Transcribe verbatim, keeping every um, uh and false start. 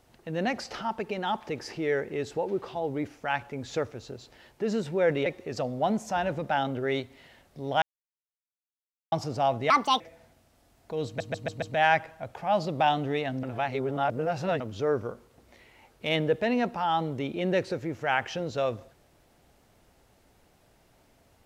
And the next topic in optics here is what we call refracting surfaces. This is where the object is on one side of a boundary, light bounces off the object, goes back across the boundary, and we're not an observer. And depending upon the index of refractions of